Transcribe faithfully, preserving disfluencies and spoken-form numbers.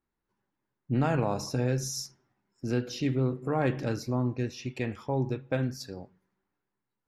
Nyla says that she will write as long as she can hold a pencil.